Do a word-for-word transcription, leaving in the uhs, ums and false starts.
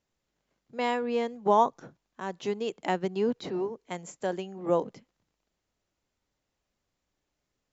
Mariam Walk Aljunied Avenue two and Stirling Road